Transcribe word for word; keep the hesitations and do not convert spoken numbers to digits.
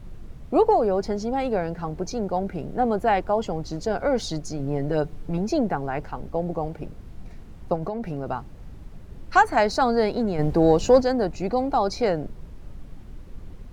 如果由陈其迈一个人扛不尽公平，那么在高雄执政二十几年的民进党来扛公不公平？总公平了吧？他才上任一年多，说真的，鞠躬道歉，